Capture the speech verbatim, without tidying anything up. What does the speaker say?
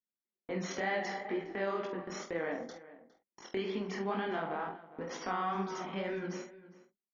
Instead, be filled with the Spirit, speaking to one another with psalms, hymns,